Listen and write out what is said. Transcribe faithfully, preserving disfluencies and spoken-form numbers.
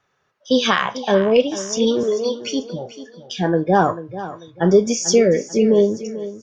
He had already seen many people come and go, and the desert remained